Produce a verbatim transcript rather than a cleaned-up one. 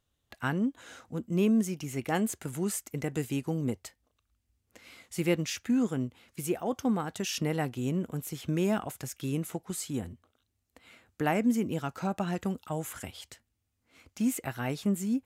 an und nehmen Sie diese ganz bewusst in der Bewegung mit. Sie werden spüren, wie Sie automatisch schneller gehen und sich mehr auf das Gehen fokussieren. Bleiben Sie in Ihrer Körperhaltung aufrecht. Dies erreichen Sie,